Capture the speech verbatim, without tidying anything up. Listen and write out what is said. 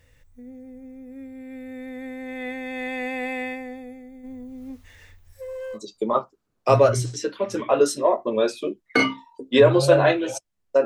Gemacht, aber es ist ja trotzdem alles in Ordnung, weißt du? Jeder muss sein eigenes